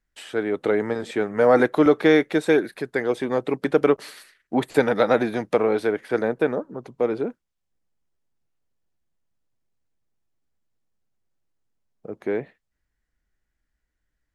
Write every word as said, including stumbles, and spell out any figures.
Sería otra dimensión. Me vale culo que, que, se, que tenga así una trupita, pero uy, tener la nariz de un perro debe ser excelente, ¿no? ¿No te parece? Ok.